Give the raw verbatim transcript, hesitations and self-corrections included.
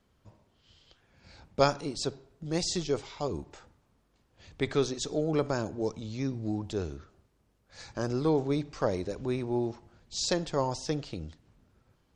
But it's a message of hope because it's all about what you will do. And Lord, we pray that we will centre our thinking